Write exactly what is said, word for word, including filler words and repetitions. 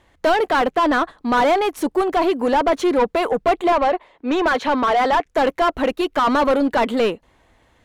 तण काढताना माळ्याने चुकून काही गुलाबाची रोपे उपटल्यावर मी माझ्या माळ्याला तडकाफडकी कामावरून काढले.